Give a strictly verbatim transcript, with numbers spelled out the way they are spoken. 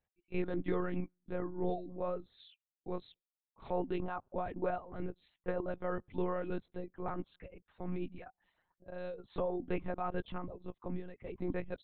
even during the role was was holding up quite well, and it's still a very pluralistic landscape for media. Uh, so they have other channels of communicating. They have